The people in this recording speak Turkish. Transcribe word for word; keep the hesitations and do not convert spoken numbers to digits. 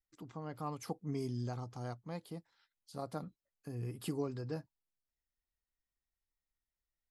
Upamecano çok meyilliler hata yapmaya ki zaten e, iki golde de